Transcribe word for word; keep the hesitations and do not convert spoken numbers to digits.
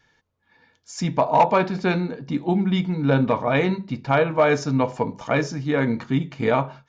Sie bearbeiteten die umliegenden Ländereien, die teilweise noch vom Dreißigjährigen Krieg her